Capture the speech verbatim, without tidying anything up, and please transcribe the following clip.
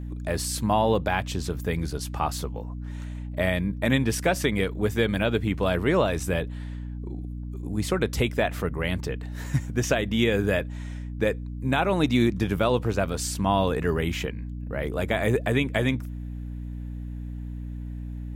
as small a batches of things as possible. And and in discussing it with them and other people, I realized that we sort of take that for granted. This idea that that not only do you, the developers have a small iteration, right? Like I, I think I think